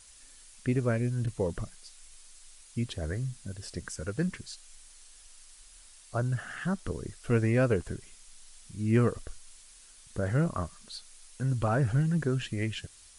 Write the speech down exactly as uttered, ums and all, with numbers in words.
be divided into four parts, each having a distinct set of interests. Unhappily for the other three, Europe, by her arms and by her negotiation,